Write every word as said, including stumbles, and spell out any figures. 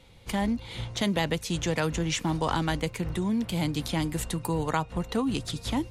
کان چەند بابەتی جۆرا و جۆریشمان بۆ ئامادەکردوون کە هەندێکیان گفتوگۆ و راپۆرتە و یەکێکیان